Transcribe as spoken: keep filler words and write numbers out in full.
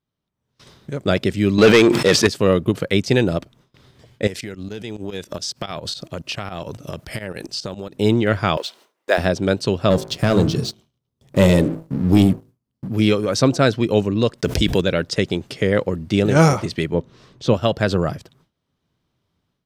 Yep. Like if you're living, if it's for a group for eighteen and up, if you're living with a spouse, a child, a parent, someone in your house that has mental health challenges, and we we sometimes we overlook the people that are taking care or dealing yeah. with these people. So help has arrived.